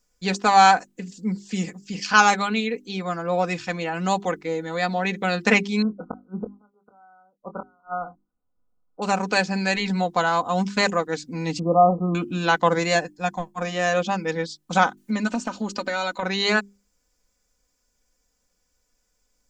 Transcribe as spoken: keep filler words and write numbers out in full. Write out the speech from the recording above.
Yo estaba fi- fijada con ir y bueno, luego dije, mira, no, porque me voy a morir con el trekking. Otra, otra ruta de senderismo para a un cerro que es, ni siquiera es la cordillera, la cordillera de los Andes. Es, o sea, Mendoza está justo pegado a la cordillera.